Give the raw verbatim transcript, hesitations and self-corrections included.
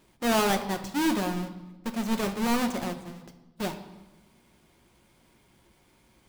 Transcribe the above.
They're all like that to you, darling, because you don't belong to Elfland, yet.